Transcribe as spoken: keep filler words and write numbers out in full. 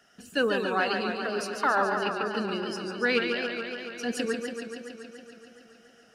Phil and riding in Poe's car when they heard the news on the radio. Since it was